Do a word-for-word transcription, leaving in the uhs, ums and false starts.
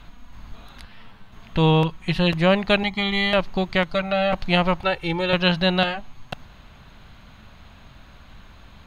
तो इसे ज्वाइन करने के लिए आपको क्या करना है, आप यहाँ पे अपना ईमेल एड्रेस देना है।